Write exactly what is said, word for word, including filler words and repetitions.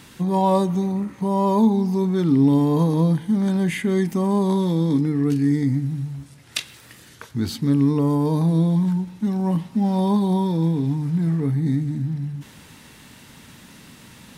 بعد فأعوذ بالله من الشيطان الرجيم بسم الله الرحمن الرحيم